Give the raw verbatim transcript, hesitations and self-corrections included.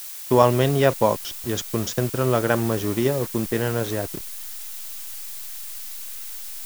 Actualment hi ha pocs, i es concentren la gran majoria al continent asiàtic.